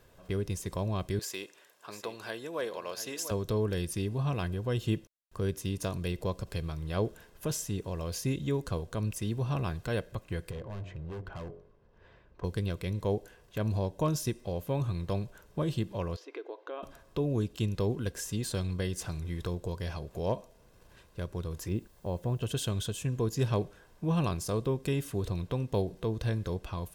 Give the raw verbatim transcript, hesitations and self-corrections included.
表電視講話表示，行動係因為俄羅斯受到嚟自烏克蘭嘅威脅。佢指責美國及其盟友忽視俄羅斯要求禁止烏克蘭加入北約嘅安全要求。普京又警告，任何干涉俄方行動、威脅俄羅斯嘅國家，都會見到歷史上未曾遇到過嘅後果。有報導指，俄方作出上述宣佈之後，烏克蘭首都基輔同東部都聽到炮